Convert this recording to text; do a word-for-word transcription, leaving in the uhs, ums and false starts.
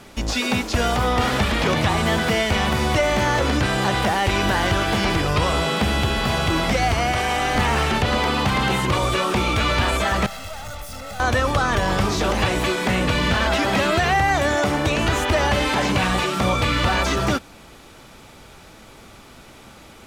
日常、境界なんてなんてある当たり前の日々を、いつも通りの朝で笑う正体不明の聞かれるミステリー、始まりも言わず